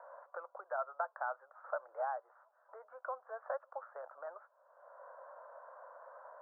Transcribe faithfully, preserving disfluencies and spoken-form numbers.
pelo cuidado da casa e dos familiares dedicam dezessete por cento menos